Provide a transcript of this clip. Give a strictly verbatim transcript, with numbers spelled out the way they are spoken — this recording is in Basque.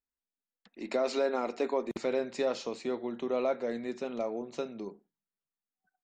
Ikasleen arteko diferentzia sozio-kulturalak gainditzen laguntzen du.